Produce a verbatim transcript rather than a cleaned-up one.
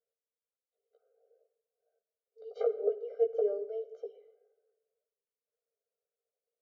Ничего не хотел найти.